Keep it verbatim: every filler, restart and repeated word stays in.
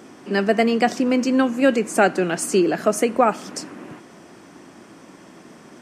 na fydden ni'n gallu mynd i nofio dydd Sadwrn a Sul achos ei gwallt.